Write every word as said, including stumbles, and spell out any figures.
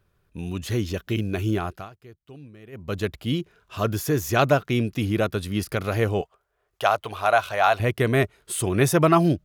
मुझे यकीन नहीं आता कि तुम मेरे बजट की हद से ज़्यादा कीमती हीरा तजवीज़ कर रहे हो! क्या तुम्हारा ख़याल है कि मैं सोने से बना हूँ?